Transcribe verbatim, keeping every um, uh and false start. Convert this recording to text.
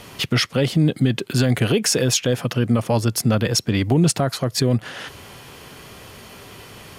Ich bespreche mit Sönke Rix, er ist stellvertretender Vorsitzender der S P D-Bundestagsfraktion.